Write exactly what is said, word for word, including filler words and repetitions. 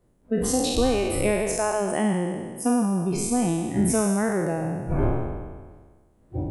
With such blades, ere its battle's end, someone will be slain, and so murder done.